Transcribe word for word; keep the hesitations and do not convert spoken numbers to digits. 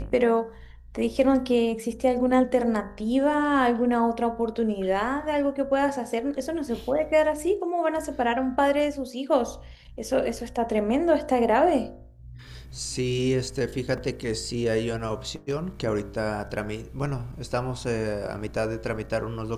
pero ¿te dijeron que existe alguna alternativa, alguna otra oportunidad de algo que puedas hacer? Eso no se puede quedar así. ¿Cómo van a separar a un padre de sus hijos? Eso, eso está tremendo, está grave. Sí, este, fíjate que sí hay una opción que ahorita trami- bueno, estamos eh, a mitad de tramitar unos